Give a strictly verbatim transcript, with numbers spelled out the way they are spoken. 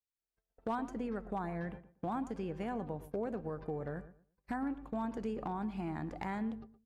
Quantity required, quantity available for the work order, current quantity on hand, and